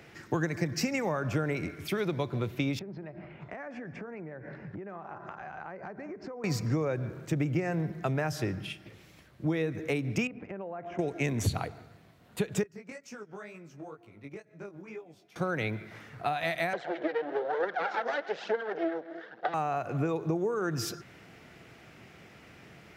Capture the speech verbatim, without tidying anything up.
We're going to continue our journey through the book of Ephesians, and as you're turning there, you know, I, I, I think it's always good to begin a message with a deep intellectual insight, to, to, to get your brains working, to get the wheels turning uh, as we get into the Word. I'd like to share with you uh, the, the words